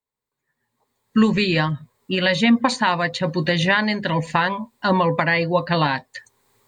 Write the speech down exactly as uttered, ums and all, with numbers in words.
Plovia, i la gent passava xapotejant entre el fang amb el paraigua calat.